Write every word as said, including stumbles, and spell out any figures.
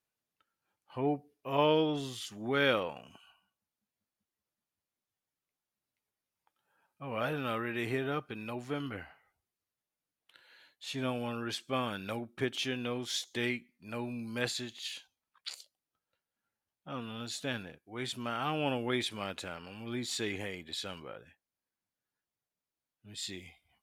Hope all's well. Oh, I didn't already hit up in November. She don't want to respond. No picture, no steak, no message. I don't understand it. Waste my. I don't want to waste my time. I'm gonna at least say hey to somebody. Let me see.